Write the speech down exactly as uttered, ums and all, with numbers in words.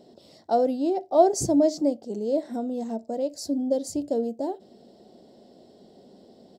और ये और समझने के लिए हम यहाँ पर एक सुंदर सी कविता